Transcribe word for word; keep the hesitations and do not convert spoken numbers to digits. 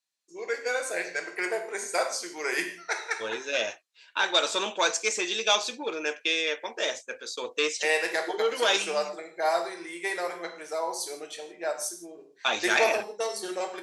Seguro é interessante, né? Porque ele vai precisar do seguro aí. Pois é. Agora, só não pode esquecer de ligar o seguro, né? Porque acontece, a pessoa tem esse tipo É, daqui a pouco a pessoa tem o celular trancado e liga, e na hora que vai precisar, o senhor não tinha ligado o seguro. Aí tem que botar um botãozinho no aplicativo.